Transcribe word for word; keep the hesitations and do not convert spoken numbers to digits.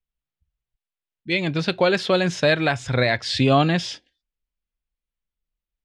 Bien, entonces, ¿cuáles suelen ser las reacciones